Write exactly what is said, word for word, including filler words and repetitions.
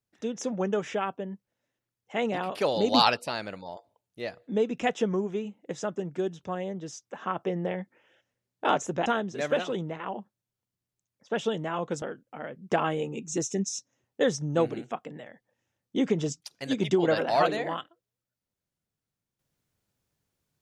do some window shopping, hang you out. Kill maybe, a lot of time at a mall. Yeah. Maybe catch a movie if something good's playing. Just hop in there. Oh, it's the best times, Never especially know. now. Especially now because our our dying existence. There's nobody mm-hmm. fucking there. You can just and you can do whatever the hell there, you want.